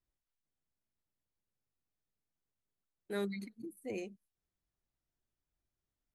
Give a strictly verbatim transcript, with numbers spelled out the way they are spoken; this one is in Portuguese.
Não deixa de ser.